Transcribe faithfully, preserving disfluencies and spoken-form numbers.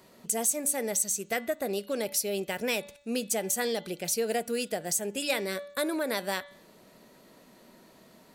Ja sense necessitat de tenir connexió a internet, mitjançant l'aplicació gratuïta de Santillana anomenada